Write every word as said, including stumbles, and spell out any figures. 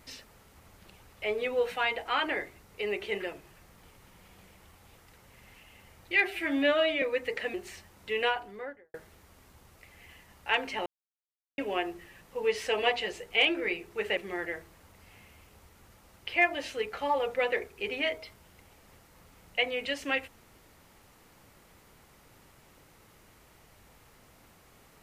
and you will find honor in the kingdom. You're familiar with the commandments, do not murder. I'm telling anyone who is so much as angry with a murder, carelessly call a brother idiot, and you just might